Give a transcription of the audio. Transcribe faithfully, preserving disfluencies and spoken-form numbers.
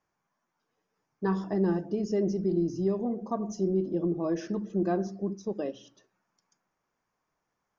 Nach einer Desensibilisierung kommt sie mit ihrem Heuschnupfen ganz gut zurecht.